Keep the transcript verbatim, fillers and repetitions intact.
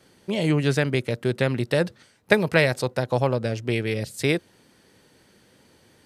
Milyen jó, hogy az em bé kettőt említed. Tegnap lejátszották a Haladás bé vé er cét.